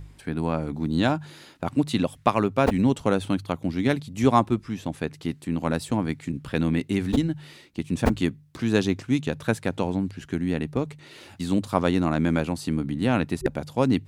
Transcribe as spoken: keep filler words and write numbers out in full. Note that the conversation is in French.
suédois Gunilla. Par contre, il ne leur parle pas d'une autre relation extra-conjugale qui dure un peu plus, en fait, qui est une relation avec une prénommée Evelyn, qui est une femme qui est plus âgée que lui, qui a treize quatorze ans de plus que lui à l'époque. Ils ont travaillé dans la même agence immobilière, elle était sa patronne, et